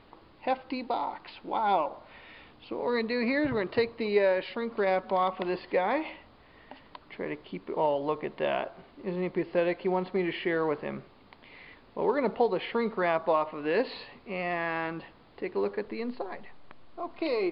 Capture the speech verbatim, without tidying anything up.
hefty box. Wow. So what we're going to do here is we're going to take the uh, shrink wrap off of this guy. Try to keep it. Oh, look at that. Isn't he pathetic? He wants me to share with him. Well, we're going to pull the shrink wrap off of this and take a look at the inside. Okay.